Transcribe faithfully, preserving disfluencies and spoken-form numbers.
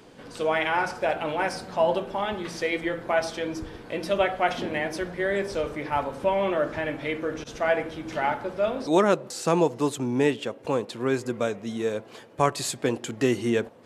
So I ask that unless called upon, you save your questions until that question and answer period. So if you have a phone or a pen and paper, just try to keep track of those. What are some of those major points raised by the uh, participant today here?